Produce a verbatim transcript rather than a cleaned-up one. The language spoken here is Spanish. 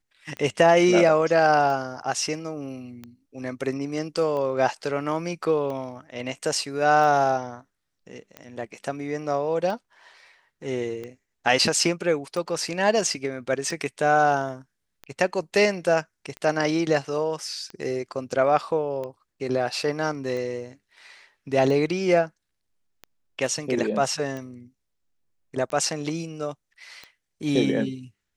Está ahí Claro. ahora haciendo un, un emprendimiento gastronómico en esta ciudad eh, en la que están viviendo ahora. Eh, a ella siempre le gustó cocinar, así que me parece que está, que está contenta, que están ahí las dos eh, con trabajo que la llenan de, de alegría, que hacen Qué que las bien, pasen, que la pasen lindo. qué bien.